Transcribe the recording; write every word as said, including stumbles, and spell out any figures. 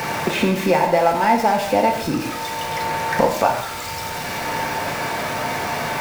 Eu tinha enfiado ela mais, acho que era aqui. Opa!